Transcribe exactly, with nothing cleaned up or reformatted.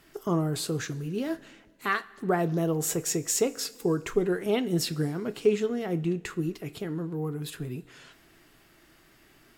on our social media, at radmetal six six six for Twitter and Instagram. Occasionally I do tweet. I can't remember what I was tweeting.